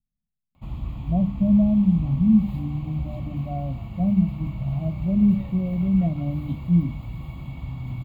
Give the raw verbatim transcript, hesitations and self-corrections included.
مثلا محیط عنوان بستن متحول شعر نمایشی